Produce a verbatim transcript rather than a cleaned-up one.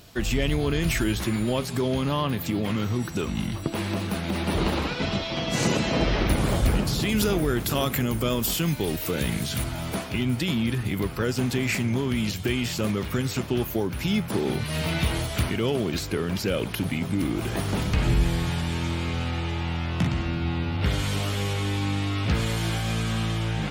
their genuine interest in what's going on if you want to hook them. It seems that we're talking about simple things. Indeed, if a presentation movie is based on the principle for people, it always turns out to be good.